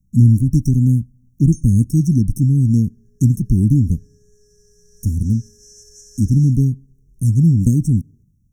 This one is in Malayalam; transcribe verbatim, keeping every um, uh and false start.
മുൻകൂട്ടി തുറന്ന ഒരു പാക്കേജ് ലഭിക്കുമോ എന്ന് എനിക്ക് പേടിയുണ്ട്. കാരണം ഇതിനു മുമ്പ് അങ്ങനെ ഉണ്ടായിട്ടുണ്ട്.